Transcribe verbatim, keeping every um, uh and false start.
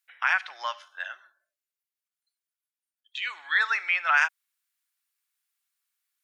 I have to love them? Do you really mean that I have